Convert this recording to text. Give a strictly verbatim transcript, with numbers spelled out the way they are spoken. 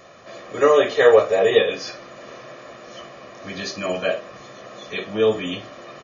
We don't really care what that is. We just know that it will be.